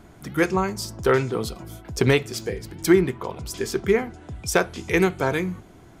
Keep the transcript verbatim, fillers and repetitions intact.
The grid lines, turn those off. To make the space between the columns disappear, set the inner padding